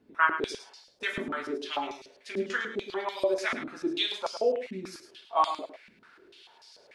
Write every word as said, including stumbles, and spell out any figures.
practice different ways of telling to truly bring all this out, because it gives the whole piece of